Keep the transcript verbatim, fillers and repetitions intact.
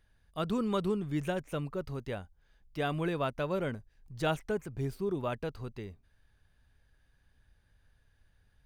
अधूनमधून विजा चमकत होत्या, त्यामुळे वातावरण जास्तच भेसूर वाटत होते.